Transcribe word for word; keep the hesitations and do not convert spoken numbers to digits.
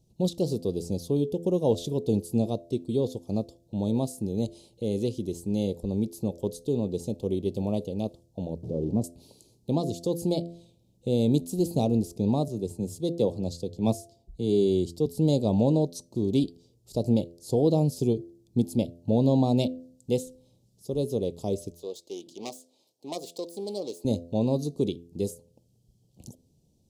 もしかするとですね、そういうところがお仕事につながっていく要素かなと思いますのでね、えー、ぜひですね、このみっつのコツというのをですね、取り入れてもらいたいなと思っております。でまずひとつめ、えー、みっつですね、あるんですけど、まずですね、すべてお話しておきます。えー、ひとつめがものづくり、ふたつめ、相談する、みっつめ、モノマネです。それぞれ解説をしていきます。まずひとつめのですね、ものづくりです。